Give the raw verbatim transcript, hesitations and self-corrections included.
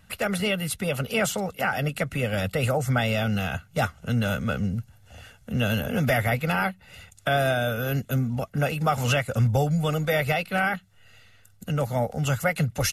Dames en heren, dit is Peer van Eersel. Ja, en ik heb hier uh, tegenover mij een, uh, ja, een, uh, een, een, een bergeikenaar. Uh, een, een, nou, ik mag wel zeggen een boom van een bergeikenaar. Een nogal onzagwekkend postuur.